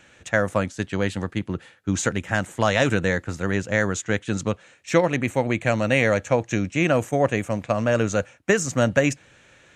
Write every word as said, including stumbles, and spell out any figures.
terrifying situation for people who certainly can't fly out of there because there is air restrictions. But shortly before we come on air, I talked to Gino Forte from Clonmel, who's a businessman based